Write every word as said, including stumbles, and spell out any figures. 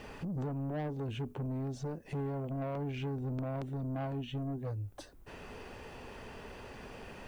da moda japonesa é a loja de moda mais elegante.